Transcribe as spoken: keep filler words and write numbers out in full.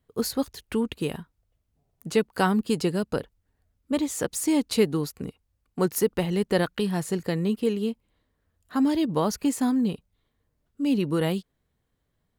اس وقت ٹوٹ گیا جب کام کی جگہ پر میرے سب سے اچھے دوست نے مجھ سے پہلے ترقی حاصل کرنے کے لیے ہمارے باس کے سامنے میری برائی کی۔